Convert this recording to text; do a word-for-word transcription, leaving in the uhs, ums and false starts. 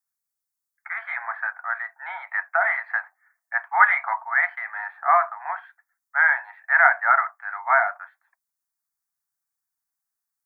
Küsimused olid nii detailsed, et volikogu esimees Aadu Must möönis eraldi arutelu vajadust.